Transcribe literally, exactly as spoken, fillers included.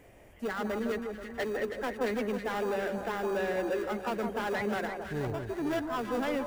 في عمليه الاسقاط الهيدي نتاع نتاع الانقاض نتاع العماره. في الواقع زهير